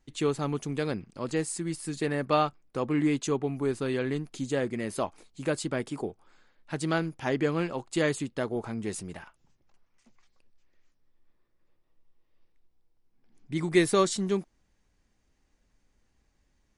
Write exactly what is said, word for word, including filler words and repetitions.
에이치오 사무총장은 어제 스위스 제네바 더블유에이치오 본부에서 열린 기자회견에서 이같이 밝히고 하지만 발병을 억제할 수 있다고 강조했습니다. 미국에서 신종